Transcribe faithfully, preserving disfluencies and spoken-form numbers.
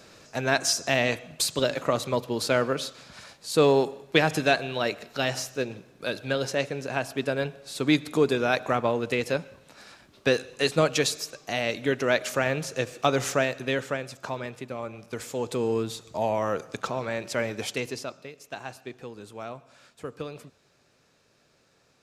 and that's uh, split across multiple servers. So we have to do that in like less than uh, milliseconds it has to be done in. So we go do that, grab all the data. But it's not just uh, your direct friends. If other friend, their friends have commented on their photos or the comments or any of their status updates, that has to be pulled as well. So we're pulling from